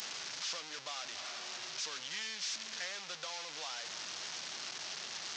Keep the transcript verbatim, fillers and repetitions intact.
from your body for youth and the dawn of life.